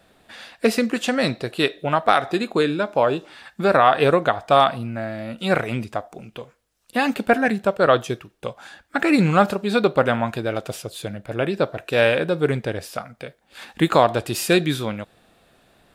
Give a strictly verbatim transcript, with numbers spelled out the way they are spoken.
è semplicemente che una parte di quella poi verrà erogata in, in rendita, appunto. E anche per la Rita per oggi è tutto. Magari in un altro episodio parliamo anche della tassazione per la Rita, perché è davvero interessante. Ricordati, se hai bisogno